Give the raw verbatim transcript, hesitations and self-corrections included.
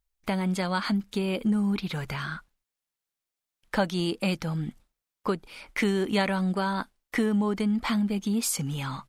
당한 자와 함께 누우리로다. 거기 에돔 곧 그 열왕과 그 모든 방백이 있으며